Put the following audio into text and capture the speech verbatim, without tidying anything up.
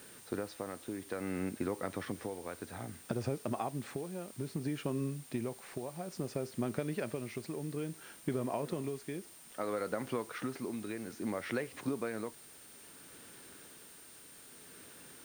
sodass wir natürlich dann die Lok einfach schon vorbereitet haben. Das heißt, am Abend vorher müssen Sie schon die Lok vorheizen? Das heißt, man kann nicht einfach eine Schlüssel umdrehen, wie beim Auto und los geht's? Also bei der Dampflok Schlüssel umdrehen ist immer schlecht. Früher bei der Lok